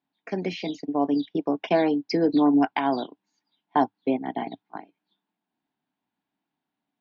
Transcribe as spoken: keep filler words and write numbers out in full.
conditions involving people carrying two abnormal alleles have been identified.